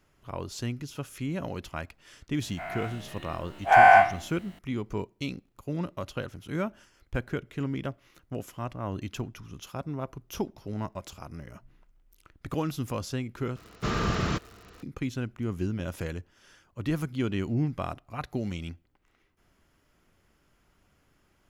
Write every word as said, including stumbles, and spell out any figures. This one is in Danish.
fradraget sænkes for fjerde år i træk. Det vil sige, at kørselsfradraget i to tusind og sytten bliver på en krone og treoghalvfems øre per kørt kilometer, hvor fradraget i to tusind og tretten var på to kroner og tretten øre. Begrundelsen for at sænke kørselspriserne bliver ved med at falde, og derfor giver det jo umiddelbart ret god mening.